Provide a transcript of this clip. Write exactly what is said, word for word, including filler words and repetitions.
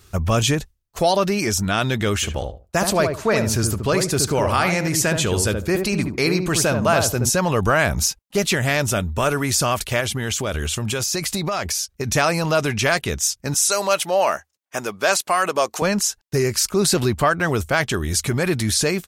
A budget? Quality is non-negotiable. That's, That's why Quince is the place to score high-end essentials at fifty to eighty percent less than similar brands. Get your hands on buttery soft cashmere sweaters from just sixty bucks, Italian leather jackets, and so much more. And the best part about Quince, they exclusively partner with factories committed to safe,